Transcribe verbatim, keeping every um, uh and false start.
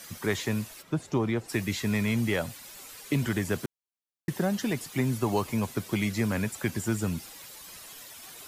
Depression, the story of sedition in India. In today's episode, Chitranshul explains the working of the Collegium and its criticisms.